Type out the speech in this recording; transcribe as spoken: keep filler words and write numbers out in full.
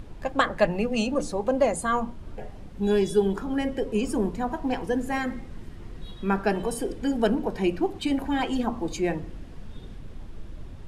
Các bạn cần lưu ý một số vấn đề sau. Người dùng không nên tự ý dùng theo các mẹo dân gian, mà cần có sự tư vấn của thầy thuốc chuyên khoa y học cổ truyền.